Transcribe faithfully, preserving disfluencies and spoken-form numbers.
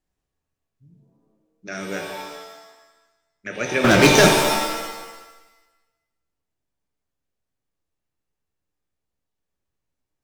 A ver, ¿me puedes tirar una pista?